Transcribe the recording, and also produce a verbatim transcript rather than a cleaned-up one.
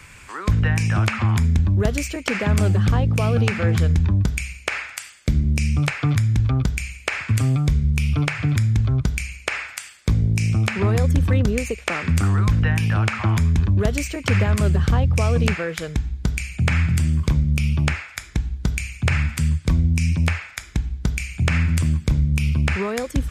groove den dot com. Register to download the high-quality version. Royalty-free music from groove den dot com. Register to download the high-quality version. Royalty